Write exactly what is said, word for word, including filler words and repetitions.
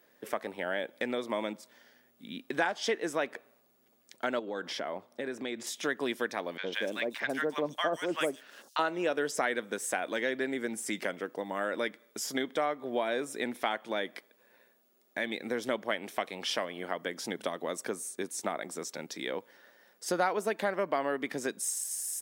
fucking hear it. In those moments, that shit is like an award show. It is made strictly for television. Like, like Kendrick, Kendrick Lamar was like, like on the other side of the set. Like I didn't even see Kendrick Lamar. Like Snoop Dogg was, in fact, like, I mean, there's no point in fucking showing you how big Snoop Dogg was because it's not existent to you. So that was like kind of a bummer because it's